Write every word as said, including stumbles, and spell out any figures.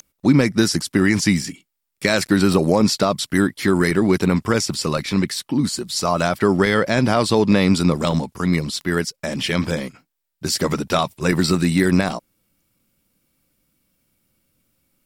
we make this experience easy. Caskers is a one-stop spirit curator with an impressive selection of exclusive, sought-after, rare, and household names in the realm of premium spirits and champagne. Discover the top flavors of the year now.